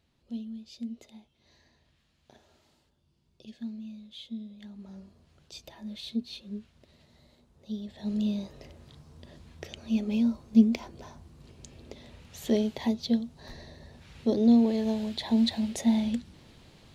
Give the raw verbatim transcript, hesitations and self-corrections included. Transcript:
我因为现在，呃，一方面是要忙其他的事情，另一方面可能也没有灵感吧，所以他就沦落为了我常常在